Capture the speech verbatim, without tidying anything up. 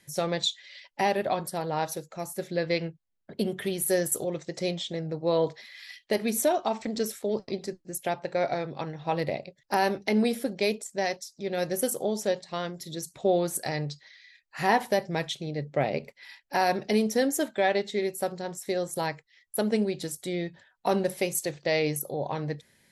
so much added onto our lives with cost of living increases, all of the tension in the world, that we so often just fall into this trap that go home on holiday. Um, and we forget that, you know, this is also a time to just pause and have that much needed break. Um, and in terms of gratitude, it sometimes feels like something we just do on the festive days or on the